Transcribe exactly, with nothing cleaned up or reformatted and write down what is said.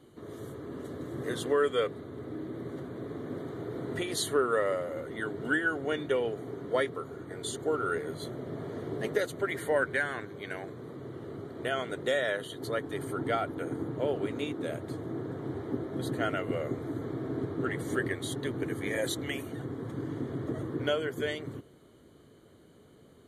is where the piece for uh, your rear window wiper and squirter is. I think that's pretty far down, you know, down the dash. It's like they forgot to, oh, we need that. It's kind of uh, pretty freaking stupid if you ask me. Another thing,